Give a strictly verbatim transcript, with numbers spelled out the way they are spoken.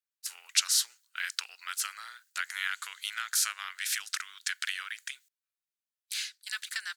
času, je to obmedzené, tak nejako inak sa vám vyfiltrujú tie priority? Mne napríklad